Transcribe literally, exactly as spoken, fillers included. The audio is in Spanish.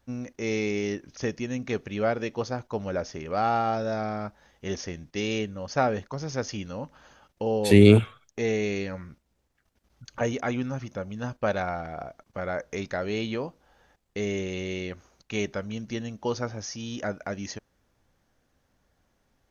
eh, se tienen que privar de cosas como la cebada, el centeno, ¿sabes? Cosas así, ¿no? O Sí, eh, hay, hay unas vitaminas para, para el cabello eh, que también tienen cosas así a- adicionales